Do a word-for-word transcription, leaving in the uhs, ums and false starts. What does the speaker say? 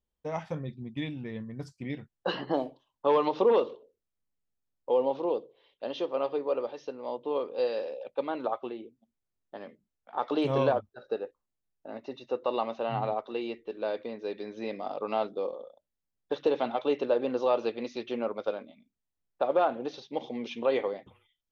ده احسن من من الجيل اللي من الناس الكبيره. هو المفروض هو المفروض يعني شوف انا اخوي ولا بحس ان الموضوع آه كمان العقليه، يعني عقليه اللاعب اه. تختلف. يعني تيجي تطلع مثلا على مم. عقليه اللاعبين زي بنزيما رونالدو، تختلف عن عقليه اللاعبين الصغار زي فينيسيوس جونيور مثلا. يعني تعبان فينيسيوس، مخه مش مريحه يعني.